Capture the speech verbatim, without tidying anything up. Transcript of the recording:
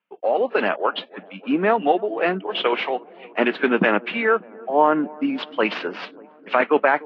all of the networks. It could be email, mobile, and or social, and it's going to then appear on these places. If I go back